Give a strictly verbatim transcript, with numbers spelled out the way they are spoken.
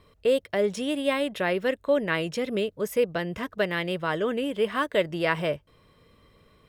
एक अल्जीरियाई ड्राइवर को नाइजर में उसे बंधक बनाने वालों ने रिहा कर दिया है।